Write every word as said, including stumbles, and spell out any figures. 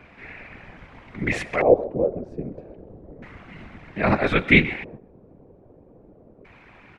missbraucht worden sind. Ja, also die